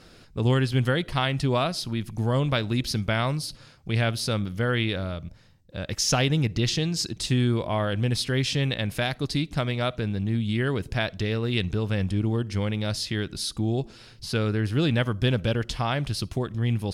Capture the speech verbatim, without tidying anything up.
The Lord has been very kind to us. We've grown by leaps and bounds. We have some very um, uh, exciting additions to our administration and faculty coming up in the new year with Pat Daly and Bill Van Duderwoord joining us here at the school. So there's really never been a better time to support Greenville